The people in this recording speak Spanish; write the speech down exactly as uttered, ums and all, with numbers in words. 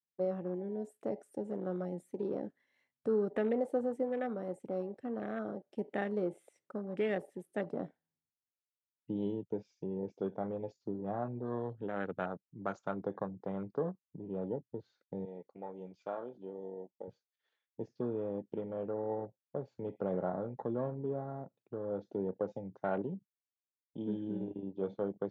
Me dejaron unos textos en la maestría. Tú también estás haciendo una maestría en Canadá. ¿Qué tal es? ¿Cómo llegaste hasta allá? Sí, pues sí, estoy también estudiando, la verdad, bastante contento, diría yo, pues eh, como bien sabes, yo pues estudié primero pues mi pregrado en Colombia, lo estudié pues en Cali Ujú. y yo soy pues